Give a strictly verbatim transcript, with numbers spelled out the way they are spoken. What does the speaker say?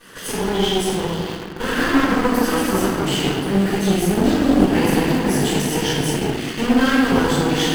Какие изменения не произойдут без участия жителей.